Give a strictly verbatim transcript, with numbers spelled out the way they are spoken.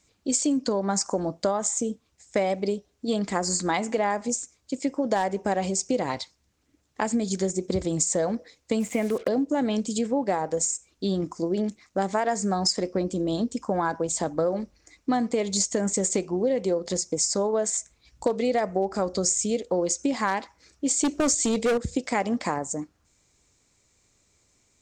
e sintomas como tosse, febre e, em casos mais graves, dificuldade para respirar. As medidas de prevenção vêm sendo amplamente divulgadas e incluem lavar as mãos frequentemente com água e sabão, manter distância segura de outras pessoas, cobrir a boca ao tossir ou espirrar e, se possível, ficar em casa.